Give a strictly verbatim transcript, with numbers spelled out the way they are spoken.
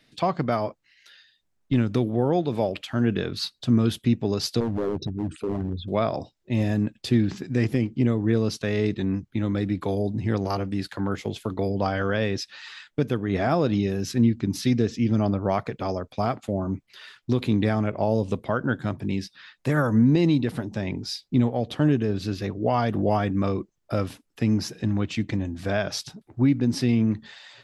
talk about, you know, the world of alternatives to most people is still relatively foreign as well. And to, th- they think, you know, real estate and, you know, maybe gold, and hear a lot of these commercials for gold I R As. But the reality is, and you can see this even on the Rocket Dollar platform, looking down at all of the partner companies, there are many different things. You know, alternatives is a wide, wide moat of things in which you can invest. We've been seeing